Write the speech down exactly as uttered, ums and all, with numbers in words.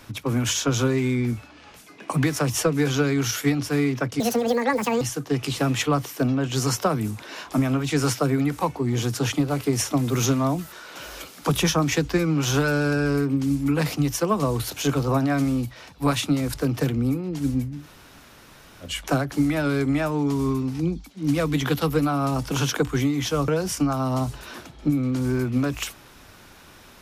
ci powiem szczerze, i obiecać sobie, że już więcej takich rzeczy nie będziemy oglądać, ale niestety jakiś tam ślad ten mecz zostawił, a mianowicie zostawił niepokój, że coś nie takie jest z tą drużyną. Pocieszam się tym, że Lech nie celował z przygotowaniami właśnie w ten termin. Tak, miał, miał, miał być gotowy na troszeczkę późniejszy okres, na mecz